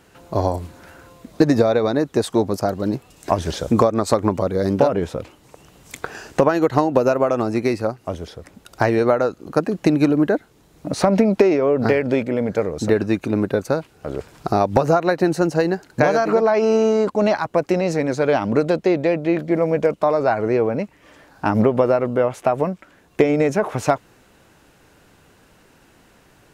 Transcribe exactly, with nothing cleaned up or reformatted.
यदि झर्यो भने त्यसको उपचार पनि हजुर सर गर्न सक्नु पर्यो हैन त पर्यो सर तपाईको ठाउँ बजारबाट नजिकै छ हजुर सर हाइवेबाट कति तीन किलोमिटर समथिङ त्यही हो डेढ दुई किलोमिटर हो डेढ दुई किलोमिटर छ हजुर बजारलाई टेन्सन छैन बजारको लागि कुनै आपत्ति नै छैन सर हाम्रो त त्यही डेढ दुई किलोमिटर तल झार्दियो भने हाम्रो बजार व्यवस्थापन त्यही नै छ खोसा